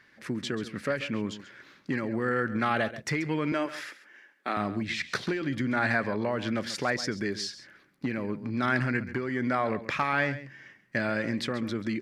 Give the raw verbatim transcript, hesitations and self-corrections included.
food service professionals, you know, we're not at the table enough. Uh, we clearly do not have a large enough slice of this, you know, nine hundred billion dollar pie uh, in terms of the